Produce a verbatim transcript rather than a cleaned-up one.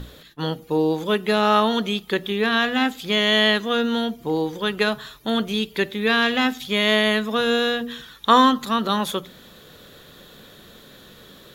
Mon pauvre gars, on dit que tu as la fièvre, mon pauvre gars, on dit que tu as la fièvre, entrant dans son...